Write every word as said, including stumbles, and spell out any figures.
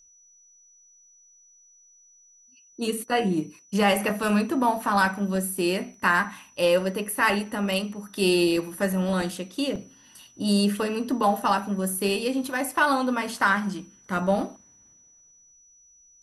Isso aí. Jéssica, foi muito bom falar com você, tá? É, eu vou ter que sair também porque eu vou fazer um lanche aqui. E foi muito bom falar com você e a gente vai se falando mais tarde, tá bom?